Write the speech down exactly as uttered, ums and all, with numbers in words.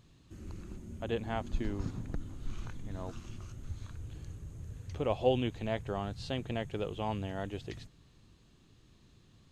I didn't have to, you know, put a whole new connector on it. It's the same connector that was on there. I just ex